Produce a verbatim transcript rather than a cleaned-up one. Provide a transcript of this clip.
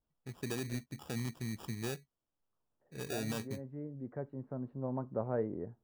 meseleleri büyük bir komünitenin içinde e, olmak. Geleceğin birkaç insan içinde olmak daha iyi.